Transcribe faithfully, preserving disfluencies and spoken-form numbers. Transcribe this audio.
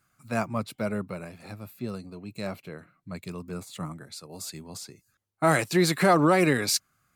that much better, but I have a feeling the week after might get a little bit stronger. So we'll see. We'll see. All right. Three's a Crowd writers.